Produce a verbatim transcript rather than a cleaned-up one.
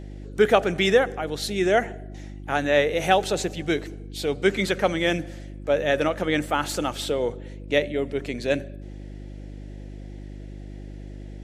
Book up and be there. I will see you there. And uh, it helps us if you book. So bookings are coming in, but uh, they're not coming in fast enough. So get your bookings in.